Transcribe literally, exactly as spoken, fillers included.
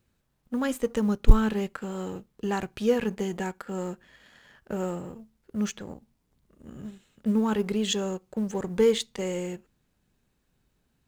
Nu mai este temătoare că l-ar pierde dacă, uh, nu știu, nu are grijă cum vorbește,